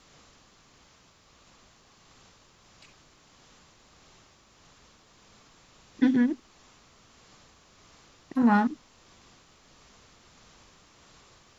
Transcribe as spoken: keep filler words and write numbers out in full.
Hı hı. Tamam.